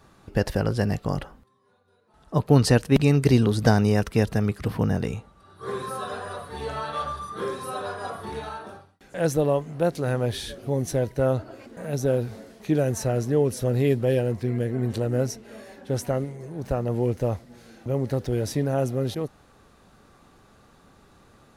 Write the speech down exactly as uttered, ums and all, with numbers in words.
lépett fel a zenekar. A koncert végén Grillus Dánielt kértem mikrofon elé. Ezzel a betlehemes koncerttel ezerkilencszáznyolcvanhétben jelentünk meg, mint lemez, és aztán utána volt a bemutatója a színházban, és ott